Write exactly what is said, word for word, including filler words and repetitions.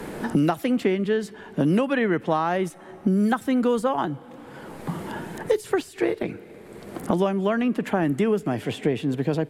Nothing changes, nobody replies, nothing goes on. It's frustrating. Although I'm learning to try and deal with my frustrations because I